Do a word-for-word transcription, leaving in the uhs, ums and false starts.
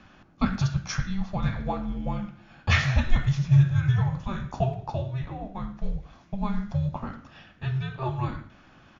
like just to trick you for that one moment, and then you immediately was like call, call me out of my bull, of my bull crap, and then I'm like,